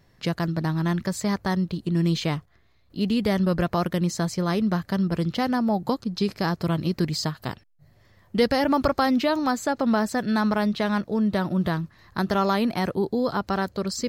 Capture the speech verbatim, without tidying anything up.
kebijakan penanganan kesehatan di Indonesia. I D I dan beberapa organisasi lain bahkan berencana mogok jika aturan itu disahkan. D P R memperpanjang masa pembahasan enam rancangan undang-undang, antara lain R U U Aparatur Sipil